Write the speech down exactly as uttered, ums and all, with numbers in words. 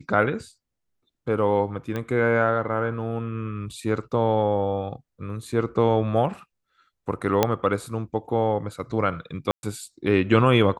verticales, pero me tienen que agarrar en un cierto, en un cierto humor, porque luego me parecen un poco, me saturan. Entonces, eh, yo no iba